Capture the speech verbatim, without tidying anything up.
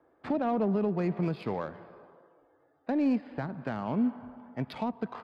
put out a little way from the shore. Then he sat down and taught the